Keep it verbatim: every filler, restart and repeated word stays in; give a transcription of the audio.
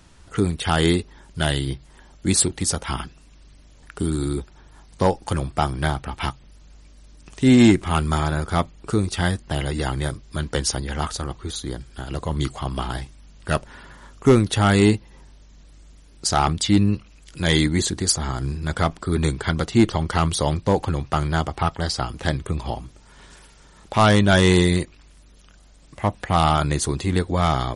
เครื่องใช้ในวิสุทธิสถานคือโต๊ะขนมปังหน้าพระพักตร์ที่ผ่านมานะครับเครื่องใช้แต่ละอย่างเนี่ยมันเป็นสัญลักษณ์สำหรับคริสเตียนนะแล้วก็มีความหมายครับเครื่องใช้สามชิ้นในวิสุทธิสถานนะครับคือหนึ่งคันประทีปทองคำสองโต๊ะขนมปังหน้าพระพักตร์และสามแท่นเครื่องหอมภายในพระพลาในส่วนที่เรียกว่า